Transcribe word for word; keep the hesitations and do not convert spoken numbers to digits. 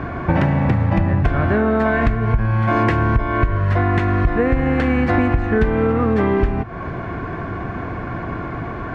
Another way, please be true.